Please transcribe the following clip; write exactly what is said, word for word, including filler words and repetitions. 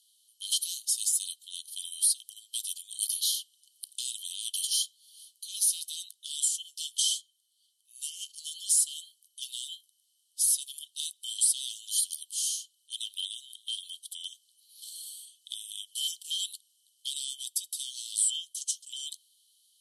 İçten seslere kulak veriyorsa bunun bedelini öder. Er veya geç. Kayseri'den Aysun Dinç. Neye inanırsan inan, seni mutlu etmiyorsa yanlıştır demiş. Önemli olan mutlu olmak diyor. Ee, büyüklüğün alameti tevazu, küçüklüğün